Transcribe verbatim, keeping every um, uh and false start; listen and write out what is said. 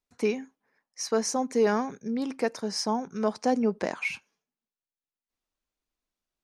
T soixante et un mille quatre cents Mortagne-au-Perche